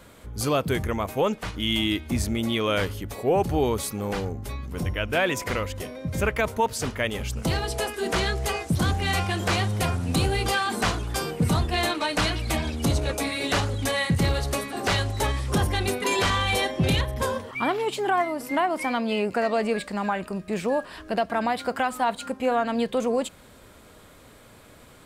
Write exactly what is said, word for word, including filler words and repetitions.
золотой граммофон и изменила хип-хопу с, ну, вы догадались, крошки, с рокопопсом, конечно. Девочка-студентка, сладкая конфетка, милый голосок, звонкая монетка, птичка перелетная, девочка-студентка, глазками стреляет метко. Она мне очень нравилась, нравилась она мне, когда была девочка на маленьком Пежо, когда про мальчика-красавчика пела, она мне тоже очень...